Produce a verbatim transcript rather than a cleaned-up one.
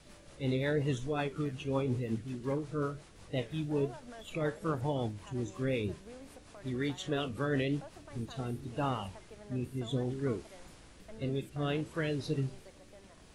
and ere his wife would join him, he wrote her that he would start for home to his grave. He reached Mount Vernon in time to die beneath his own roof, and with kind friends at his